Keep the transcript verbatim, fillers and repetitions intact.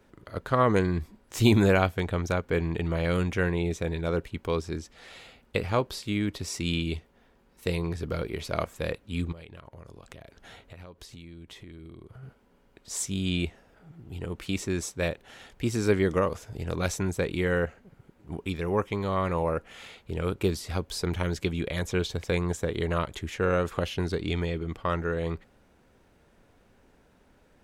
a common theme that often comes up in, in my own journeys and in other people's is it helps you to see things about yourself that you might not want to look at. It helps you to see, you know, pieces that pieces of your growth, you know, lessons that you're either working on, or, you know, it gives helps sometimes give you answers to things that you're not too sure of, questions that you may have been pondering.